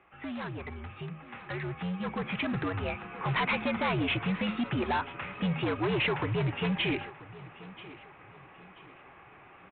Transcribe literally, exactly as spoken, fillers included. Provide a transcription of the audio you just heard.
最耀眼的明星，而如今又过去这么多年，恐怕他现在也是今非昔比了，并且我也受魂殿的牵制。